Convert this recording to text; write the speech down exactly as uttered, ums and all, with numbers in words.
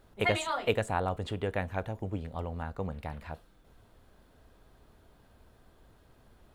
เอกเอกสารเราเป็นชุดเดียวกันครับถ้าคุณผู้หญิงเอาลงมาก็เหมือนกันครับ